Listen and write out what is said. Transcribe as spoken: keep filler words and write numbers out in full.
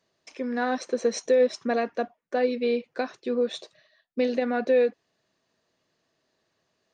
Seitsmekümneaastasest tööst mäletab Taivi kaht juhust, mil tema töö